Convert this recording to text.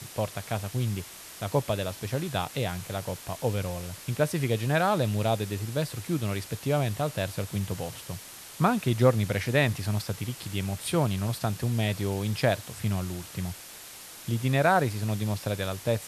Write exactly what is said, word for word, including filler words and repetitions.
porta a casa quindi la Coppa della Specialità e anche la Coppa Overall. In classifica generale Murat e De Silvestro chiudono rispettivamente al terzo e al quinto posto. Ma anche i giorni precedenti sono stati ricchi di emozioni nonostante un meteo incerto fino all'ultimo. Gli itinerari si sono dimostrati all'altezza